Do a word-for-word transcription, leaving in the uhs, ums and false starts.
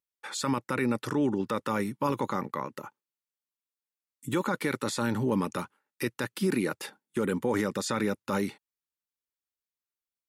samat tarinat ruudulta tai valkokankaalta. Joka kerta sain huomata, että kirjat, joiden pohjalta sarjat tai